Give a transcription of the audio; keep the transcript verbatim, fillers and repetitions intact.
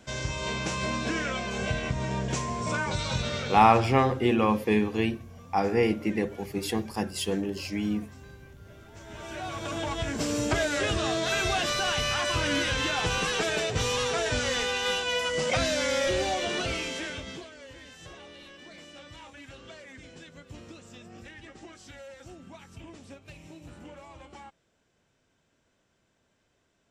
L'argent et l'orfèvrerie avaient été des professions traditionnelles juives.